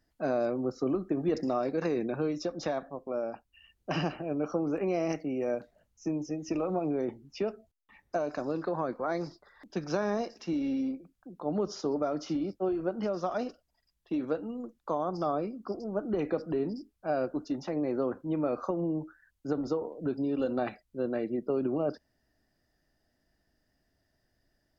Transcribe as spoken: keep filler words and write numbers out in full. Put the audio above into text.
uh, một số lúc tiếng Việt nói có thể nó hơi chậm chạp hoặc là nó không dễ nghe thì uh, xin xin xin lỗi mọi người trước. Uh, cảm ơn câu hỏi của anh. Thực ra ấy, thì có một số báo chí tôi vẫn theo dõi thì vẫn có nói, cũng vẫn đề cập đến uh, cuộc chiến tranh này rồi, nhưng mà không rầm rộ được như lần này. Lần này thì tôi đúng là